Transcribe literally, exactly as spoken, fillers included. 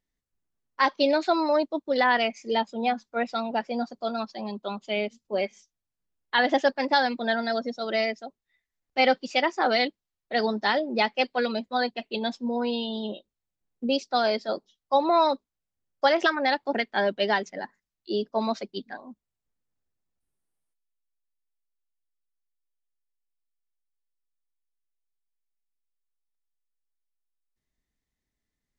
Aquí no son muy populares, las uñas person casi no se conocen, entonces pues a veces he pensado en poner un negocio sobre eso, pero quisiera saber, preguntar, ya que por lo mismo de que aquí no es muy visto eso, ¿cómo, cuál es la manera correcta de pegárselas y cómo se quitan?